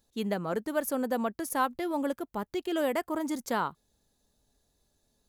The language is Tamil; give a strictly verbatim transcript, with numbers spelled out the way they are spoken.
இந்த மருத்துவர் சொன்னத மட்டும் சாப்பிட்டு உங்களுக்கு பத்து கிலோ எடை குறைஞ்சிருச்சா?